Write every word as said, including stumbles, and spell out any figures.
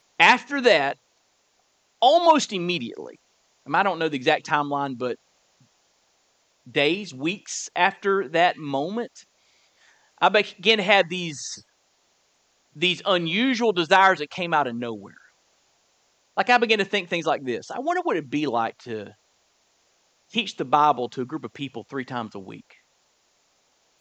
After that, almost immediately, I don't know the exact timeline, but days, weeks after that moment, I began to have these, these unusual desires that came out of nowhere. Like I began to think things like this. I wonder what it'd be like to teach the Bible to a group of people three times a week.